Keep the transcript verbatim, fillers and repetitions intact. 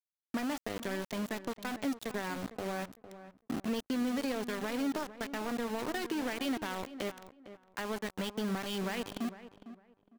my message or the things I post on Instagram or making new videos or writing books. Like, I wonder, what would I be writing about if I wasn't making money writing?